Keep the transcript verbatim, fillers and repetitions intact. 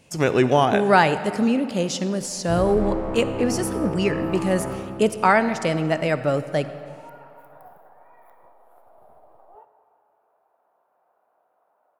ultimately want. Right. The communication was so, it, it was just like weird because it's our understanding that they are both like